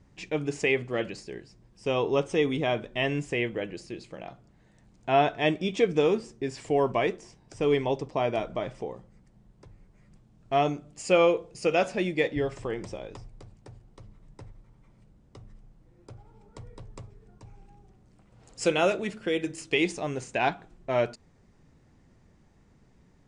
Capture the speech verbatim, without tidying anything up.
of the saved registers. So let's say we have n saved registers for now. Uh, and each of those is four bytes, so we multiply that by four. Um, so, so that's how you get your frame size. So now that we've created space on the stack, uh,